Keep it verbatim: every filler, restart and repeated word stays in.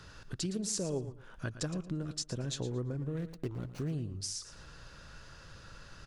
But even so, I doubt not that I shall remember it in my dreams.